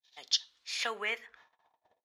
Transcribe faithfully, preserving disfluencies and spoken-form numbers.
Llywydd